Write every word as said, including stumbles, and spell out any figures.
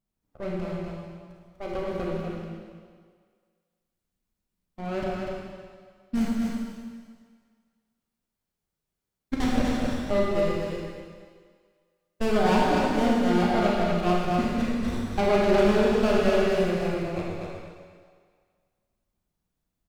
Cuenta, cuando me parece. A ver. Ok. Pero nada, nada para cantar. A cualquiera me gustaría decir.